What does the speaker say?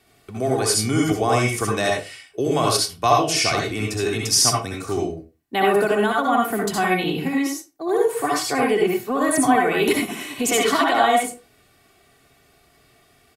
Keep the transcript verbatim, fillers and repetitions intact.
more or less move away from that almost bubble shape into, into something cool. Now, we've got another one from Tony, who's a little frustrated if, well, that's my read. He says, hi, guys.